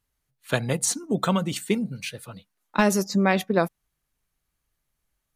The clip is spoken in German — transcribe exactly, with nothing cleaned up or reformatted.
Vernetzen? Wo kann man dich finden, Stefanie? Also zum Beispiel auf